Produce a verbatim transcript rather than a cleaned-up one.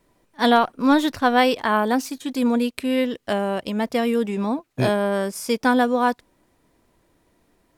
Alors, moi, je travaille à l'Institut des molécules euh, et matériaux du Mans. Ouais. Euh, c'est un laboratoire